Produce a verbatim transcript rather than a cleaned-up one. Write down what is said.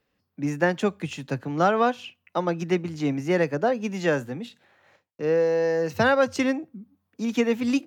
Bizden çok güçlü takımlar var ama gidebileceğimiz yere kadar gideceğiz demiş. Eee, Fenerbahçe'nin ilk hedefi lig